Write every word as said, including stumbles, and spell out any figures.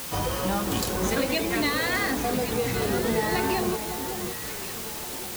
No. Lagyan mo na. Lagyan mo.